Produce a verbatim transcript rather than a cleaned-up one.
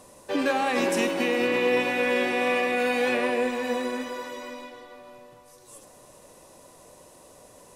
Дай теперь